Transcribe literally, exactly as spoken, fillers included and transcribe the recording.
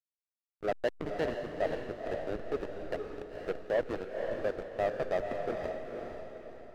La tecnica risultava più frequente ed efficace, perciò viene subito adottata da tutto il mondo.